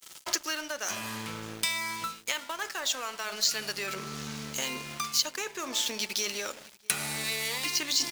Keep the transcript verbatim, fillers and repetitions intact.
Yaptıklarında da. Yani bana karşı olan davranışlarında diyorum. Yani şaka yapıyormuşsun gibi geliyor. Bir türlü ciddi